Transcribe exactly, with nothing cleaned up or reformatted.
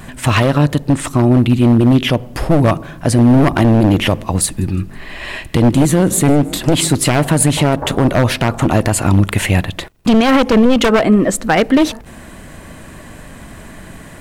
verheirateten Frauen, die den Minijob pur, also nur einen Minijob ausüben. Denn diese sind nicht sozialversichert und auch stark von Altersarmut gefährdet. Die Mehrheit der MiniJobberInnen ist weiblich.